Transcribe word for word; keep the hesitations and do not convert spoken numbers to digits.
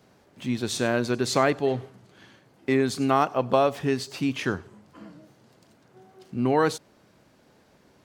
Jesus says, a disciple is not above his teacher, nor a